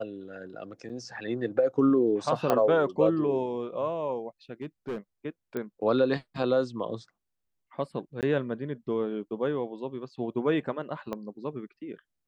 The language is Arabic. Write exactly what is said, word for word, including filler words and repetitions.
ال الأماكنين الساحليين، الباقي كله حصل صحرا الباقي كله وبدو اه وحشة جدا جدا. ولا ليها لازمة أصلا. حصل، هي المدينة دو- دبي وأبو ظبي بس، ودبي كمان أحلى من أبو ظبي بكتير.